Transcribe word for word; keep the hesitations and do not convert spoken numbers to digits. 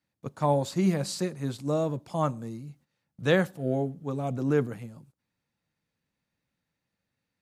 because he has set his love upon me. Therefore will I deliver him.